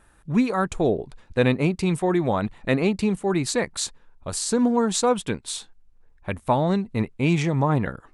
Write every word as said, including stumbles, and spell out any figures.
We are told that in eighteen forty-one and eighteen forty-six, a similar substance had fallen in Asia Minor.